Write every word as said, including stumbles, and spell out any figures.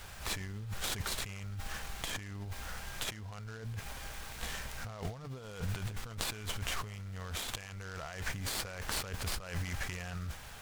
two, sixteen, two, two hundred. Uh, one of the, the differences between your standard IPsec site-to-site V P N